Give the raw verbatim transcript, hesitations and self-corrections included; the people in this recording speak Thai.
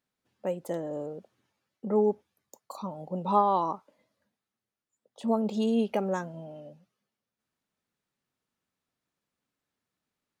ไปเจอรูปของคุณพ่อ ช่วงที่กำลัง